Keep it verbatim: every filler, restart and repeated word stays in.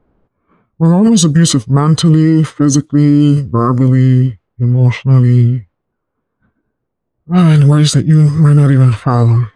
Well, almost abusive mentally, physically, verbally, emotionally, uh, in ways that you might not even fathom.